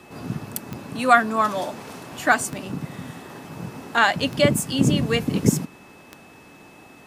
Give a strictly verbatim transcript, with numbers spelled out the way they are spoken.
You are normal. Trust me. Uh, it gets easy with experience.